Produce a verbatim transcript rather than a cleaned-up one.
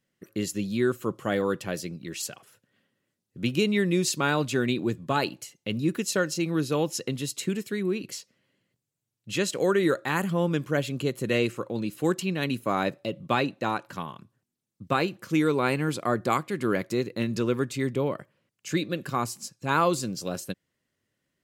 is the year for prioritizing yourself. Begin your new smile journey with Byte, and you could start seeing results in just two to three weeks. Just order your at-home impression kit today for only fourteen ninety-five at byte dot com. Byte clear aligners are doctor-directed and delivered to your door. Treatment costs thousands less than